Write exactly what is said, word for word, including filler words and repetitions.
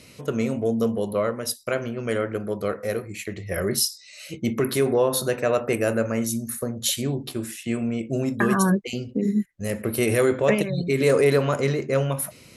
também um bom Dumbledore, mas para mim o melhor Dumbledore era o Richard Harris. E porque eu gosto daquela pegada mais infantil que o filme um e dois Ah, tem, sim. né? Porque Harry Potter, É. ele é, ele é uma, ele é uma